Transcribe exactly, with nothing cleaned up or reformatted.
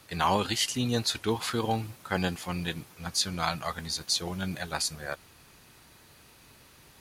Genaue Richtlinien zur Durchführung können von den nationalen Organisationen erlassen werden.